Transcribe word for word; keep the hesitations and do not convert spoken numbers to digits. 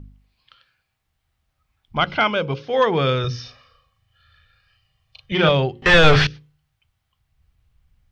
My comment before was, you know, if